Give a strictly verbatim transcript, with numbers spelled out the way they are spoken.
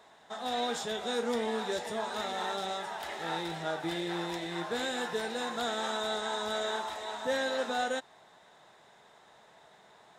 عاشق روی تو ام ای حبیب دل من دل بر